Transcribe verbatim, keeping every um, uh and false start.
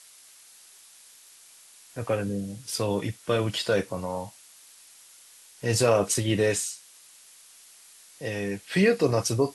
だからね、そう、いっぱい置きたいかな。え、じゃあ次です。えー冬と夏どっ